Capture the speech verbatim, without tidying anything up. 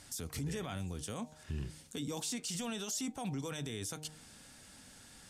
굉장히 네. 많은 거죠. 음. 그러니까 역시 기존에도 수입한 물건에 대해서